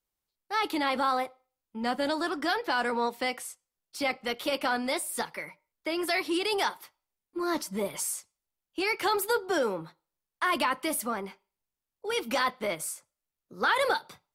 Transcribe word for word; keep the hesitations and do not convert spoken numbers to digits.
I can eyeball it. Nothing a little gunpowder won't fix. Check the kick on this sucker. Things are heating up. Watch this. Here comes the boom. I got this one. We've got this. Light 'em up.